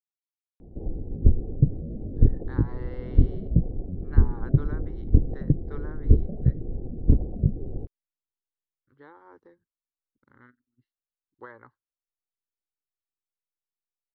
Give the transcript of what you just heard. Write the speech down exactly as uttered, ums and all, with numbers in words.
Ay, nada, tú la viste, tú la viste. Ya te... Mm, Bueno.